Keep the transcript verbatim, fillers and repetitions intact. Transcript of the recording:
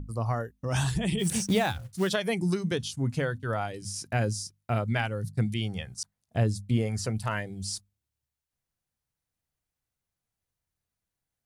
the heart, right? Yeah. Which I think Lubitsch would characterize as a matter of convenience, as being sometimes